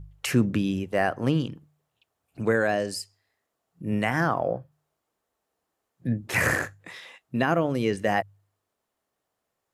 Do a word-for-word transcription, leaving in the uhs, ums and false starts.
to be that lean. Whereas now, not only is that